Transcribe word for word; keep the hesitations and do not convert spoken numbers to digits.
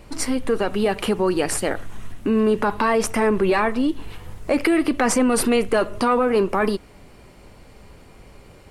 No sé todavía qué voy a hacer. Mi papá está en Briary. Él quiere que pasemos mes de octubre en París.